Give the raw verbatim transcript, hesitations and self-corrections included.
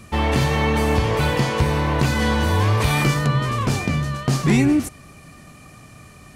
Been